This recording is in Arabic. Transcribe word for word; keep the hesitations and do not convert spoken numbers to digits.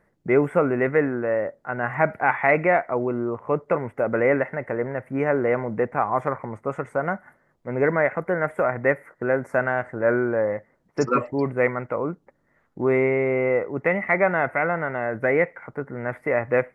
بيوصل لليفل آه، انا هبقى حاجة، او الخطة المستقبلية اللي احنا اتكلمنا فيها اللي هي مدتها عشر خمستاشر سنة، من غير ما يحط لنفسه اهداف خلال سنة، خلال آه، ست بالظبط. شهور زي ما انت قلت. و... وتاني حاجة انا فعلا انا زيك حطيت لنفسي اهداف